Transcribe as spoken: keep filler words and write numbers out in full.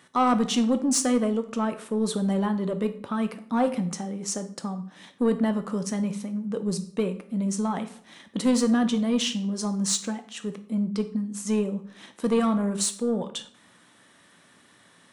"Ah, but you wouldn't say they looked like fools when they landed a big pike, I can tell you," said Tom, who had never caught anything that was big in his life, but whose imagination was on the stretch with indignant zeal for the honour of sport.